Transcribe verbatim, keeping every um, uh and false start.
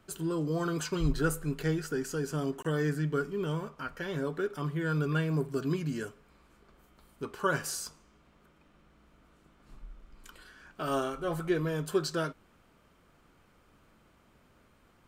Just a little warning screen just in case they say something crazy, but you know, I can't help it. I'm here in the name of the media, the press. Uh, don't forget, man, twitch dot com.